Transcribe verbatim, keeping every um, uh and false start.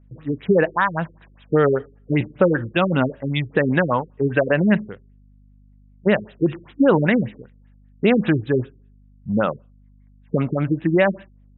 your kid asks for a third donut and you say no, is that an answer? Yes, it's still an answer. The answer is just no. Sometimes it's a yes,